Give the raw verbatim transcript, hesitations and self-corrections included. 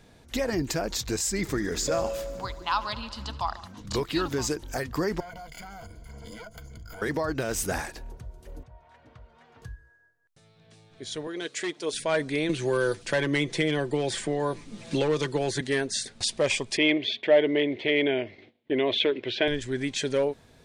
Get in touch to see for yourself. We're now ready to depart. Book Beautiful. Your visit at Graybar dot com. Yep. Graybar does that. So we're going to treat those five games where try to maintain our goals for, lower the goals against. Special teams, try to maintain a, you know, a certain percentage with each of those.